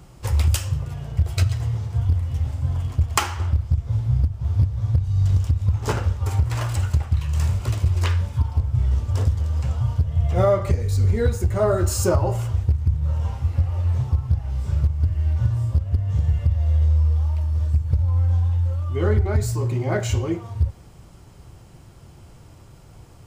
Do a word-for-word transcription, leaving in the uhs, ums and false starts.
Okay, so here's the car itself. Very nice looking, actually.